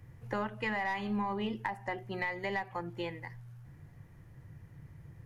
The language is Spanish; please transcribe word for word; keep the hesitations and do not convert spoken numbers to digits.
Thor quedará inmóvil hasta el final de la contienda.